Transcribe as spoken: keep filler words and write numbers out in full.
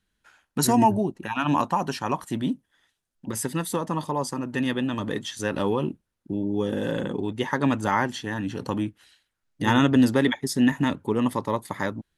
بس هو جميل. موجود يعني، انا ما قطعتش علاقتي بيه. بس في نفس الوقت انا خلاص، انا الدنيا بينا ما بقتش زي الاول. و... ودي حاجة ما تزعلش يعني، شيء طبيعي. يعني مم. انا بالنسبة لي بحس ان احنا كلنا فترات في حياة